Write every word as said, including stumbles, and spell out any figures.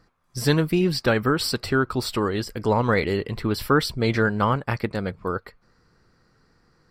Zinevieve's diverse satirical stories agglomerated into his first major non-academic work.